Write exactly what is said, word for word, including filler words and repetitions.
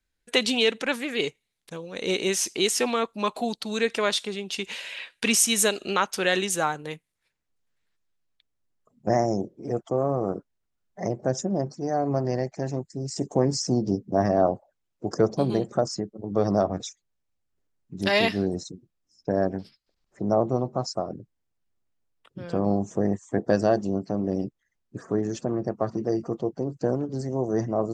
ter dinheiro para viver. Então, e- esse, esse é uma, uma cultura que eu acho que a gente precisa naturalizar, né? Véi, eu tô. É impressionante a maneira que a gente se coincide, na real. Porque eu também Uhum. passei pelo burnout de É. tudo isso. Sério. Final do ano passado. É. Então foi, foi pesadinho também. E foi justamente a partir daí que eu tô tentando desenvolver novos